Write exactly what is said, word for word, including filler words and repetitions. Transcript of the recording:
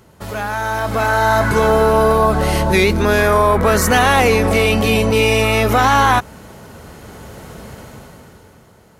Про бабло, ведь мы оба знаем, деньги не важны.